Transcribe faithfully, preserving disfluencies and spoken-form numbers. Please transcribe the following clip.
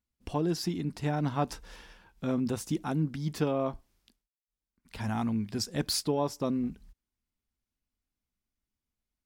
Policy intern hat, ähm, dass die Anbieter, keine Ahnung, des App Stores dann